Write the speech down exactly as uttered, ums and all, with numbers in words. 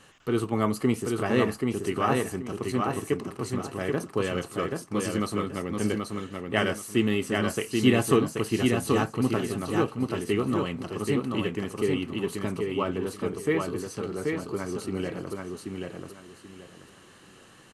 Pero supongamos que me dices pradera, que me dices digo, ah, sesenta por ciento, ¿por qué? Porque pues en las praderas puede haber flores, no sé si más o menos me hago entender. Y ahora si me dices, no sé, girasol, pues girasol ya como tal es una flor, como tal te digo noventa por ciento, y ya tienes que ir buscando cuál de las flores es, o hacer relaciones con algo similar a las flores.